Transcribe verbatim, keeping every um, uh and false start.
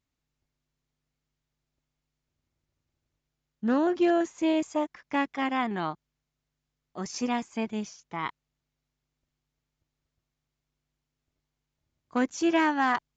農業政策課からのお知らせでした。こちらは